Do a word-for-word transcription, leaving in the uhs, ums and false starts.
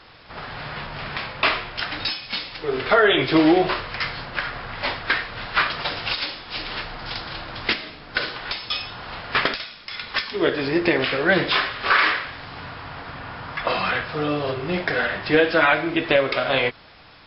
with a carding tool. Ooh, I just hit that with a wrench. Oh, I put a little nick on it. See, that's how I can get that with the iron.